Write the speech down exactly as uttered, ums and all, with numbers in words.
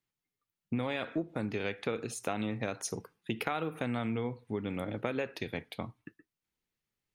Neuer Operndirektor ist Daniel Herzog, Ricardo Fernando wurde neuer Ballettdirektor.